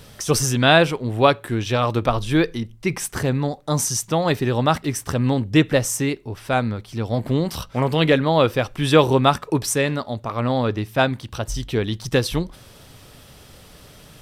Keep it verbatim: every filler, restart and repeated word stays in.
Sur ces images, on voit que Gérard Depardieu est extrêmement insistant et fait des remarques extrêmement déplacées aux femmes qu'il rencontre. On l'entend également faire plusieurs remarques obscènes en parlant des femmes qui pratiquent l'équitation.